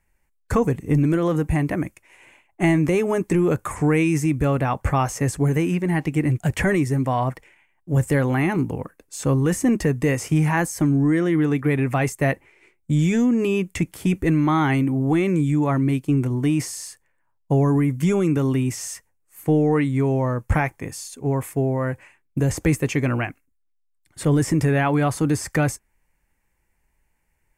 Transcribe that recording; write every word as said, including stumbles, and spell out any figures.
COVID, in the middle of the pandemic. And they went through a crazy build out process where they even had to get attorneys involved with their landlord. So listen to this. He has some really, really great advice that you need to keep in mind when you are making the lease or reviewing the lease for your practice or for the space that you're going to rent. So listen to that. We also discuss